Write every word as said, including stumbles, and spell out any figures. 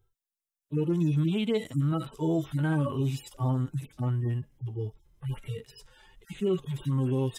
Well done, you've made it, and that's all for now, at least on expanding bubble brackets. If you're looking for some resources